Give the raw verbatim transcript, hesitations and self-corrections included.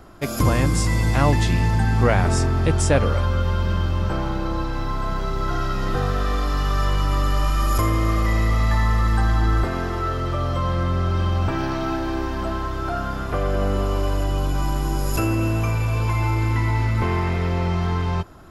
Eggplants, algae, grass, et cetera.